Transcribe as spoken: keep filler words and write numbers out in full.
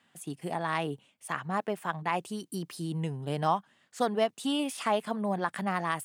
สีคืออะไรสามารถไปฟังได้ที่ อี พี หนึ่งเลยเนาะส่วนเว็บที่ใช้คำนวณลัคนารา